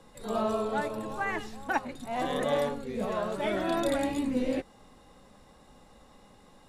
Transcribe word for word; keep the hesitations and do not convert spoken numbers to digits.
glows like the flashlight, and every other reindeer